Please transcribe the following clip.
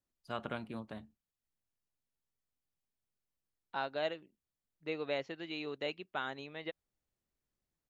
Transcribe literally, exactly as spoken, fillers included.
सात रंग क्यों होते हैं? अगर देखो, वैसे तो यही होता है कि पानी में जब